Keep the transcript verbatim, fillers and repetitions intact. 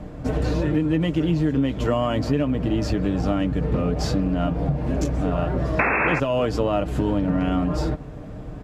They, they make it easier to make drawings. They don't make it easier to design good boats. And uh, uh, there's always a lot of fooling around.